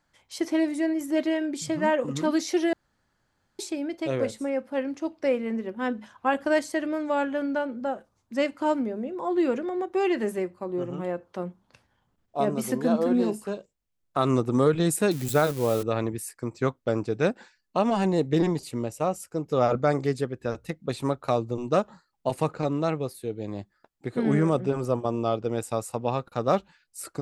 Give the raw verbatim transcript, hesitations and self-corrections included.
İşte televizyon izlerim, bir Hı hı, hı şeyler hı. çalışırım. Her şeyimi tek başıma Evet. yaparım. Çok da eğlenirim. Hem arkadaşlarımın varlığından da zevk almıyor muyum? Alıyorum ama böyle de zevk Hı alıyorum hı. hayattan. Ya bir Anladım. Ya sıkıntım yok. öyleyse anladım. Öyleyse güzel bu arada, hani bir sıkıntı yok bence de. Ama hani benim için mesela sıkıntı var. Ben gece mesela tek başıma kaldığımda afakanlar basıyor beni. Bir uyumadığım Hmm. zamanlarda mesela sabaha kadar sıkıntı